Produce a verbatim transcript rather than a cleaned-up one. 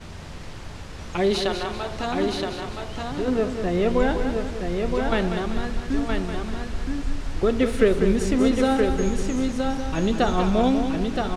Aisha Namata, Aisha Namata, Joseph Tayebwa, Joseph Tayebwa, Joan Namatu, Joan Namatu, Godfrey Gumisibiza, Gumisibiza, Anita Among, Anita